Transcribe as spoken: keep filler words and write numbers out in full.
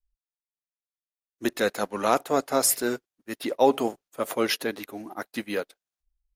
Mit der Tabulator-Taste wird die Autovervollständigung aktiviert.